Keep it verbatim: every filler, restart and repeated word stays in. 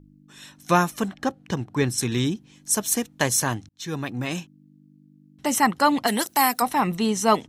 và phân cấp thẩm quyền xử lý, sắp xếp tài sản chưa mạnh mẽ. Tài sản công ở nước ta có phạm vi rộng